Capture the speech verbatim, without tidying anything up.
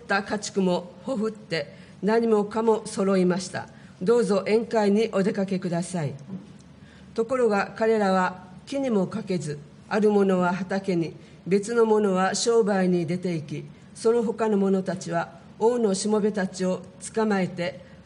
た家畜もほふって何もかも揃いました。どうぞ宴会にお出かけください。ところが彼らは木にもかけず、ある者は畑に、別の者は商売に出て行き、その他の者たちは王のしもべたちを捕まえて